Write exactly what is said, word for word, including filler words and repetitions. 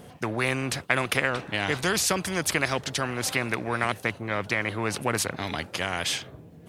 the wind. I don't care. Yeah. If there's something that's going to help determine this game that we're not thinking of, Danny, who is, what is it? Oh, my gosh.